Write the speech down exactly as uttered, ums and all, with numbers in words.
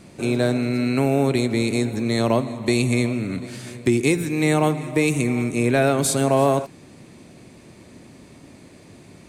إلى النور بإذن ربهم بإذن ربهم إلى صراط